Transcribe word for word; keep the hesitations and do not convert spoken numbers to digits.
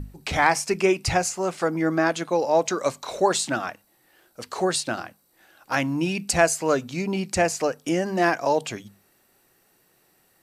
Castigate Tesla from your magical altar? Of course not. Of course not. I need Tesla. You need Tesla in that altar.